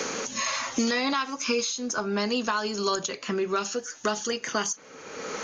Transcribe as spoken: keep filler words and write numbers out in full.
Known applications of many-valued logic can be roughly, roughly classified.